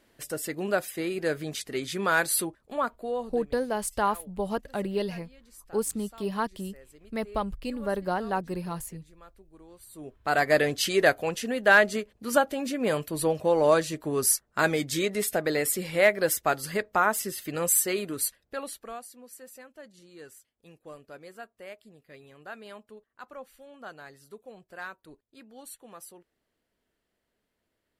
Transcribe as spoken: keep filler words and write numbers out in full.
Esta segunda-feira, vinte e três de março, um acordo... hotel ਦਾ staff ਬਹੁਤ ਅੜੀਅਲ ਹੈ। ਉਸ ਨੇ ਕਿਹਾ ਕਿ ਮੈਂ ਪੰਪਕਿਨ ਵਰਗਾ ਲੱਗ ਰਿਹਾ ਸੀ। Para garantir a continuidade dos atendimentos oncológicos, a medida estabelece regras para os repasses financeiros pelos próximos sessenta dias, enquanto a mesa técnica em andamento aprofunda a análise do contrato e busca uma solução.